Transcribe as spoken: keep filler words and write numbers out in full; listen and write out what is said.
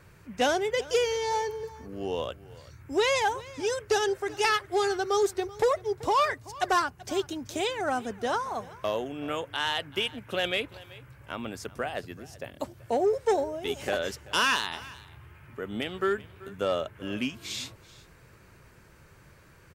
Done it again. What? Well, you done forgot one of the most important parts about taking care of a dog. Oh, no, I didn't, Clemmy. I'm gonna surprise you this time. Oh, oh boy. Because I remembered the leash.